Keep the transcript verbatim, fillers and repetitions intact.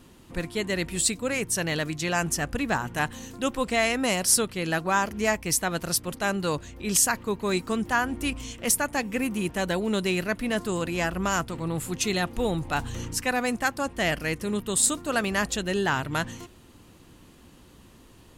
per chiedere più sicurezza nella vigilanza privata dopo che è emerso che la guardia che stava trasportando il sacco coi contanti è stata aggredita da uno dei rapinatori armato con un fucile a pompa, scaraventato a terra e tenuto sotto la minaccia dell'arma